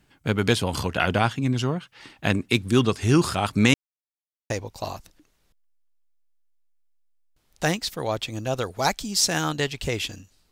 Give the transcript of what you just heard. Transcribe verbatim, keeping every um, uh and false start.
We hebben best wel een grote uitdaging in de zorg. En ik wil dat heel graag mee. Tablecloth. Thanks for watching another Wacky Sound Education.